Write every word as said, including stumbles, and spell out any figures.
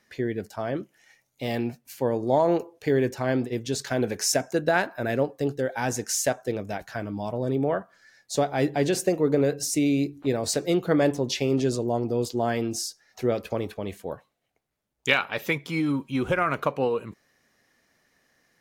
period of time. And for a long period of time, they've just kind of accepted that. And I don't think they're as accepting of that kind of model anymore. So I, I just think we're going to see, you know, some incremental changes along those lines throughout twenty twenty-four. Yeah, I think you you hit on a couple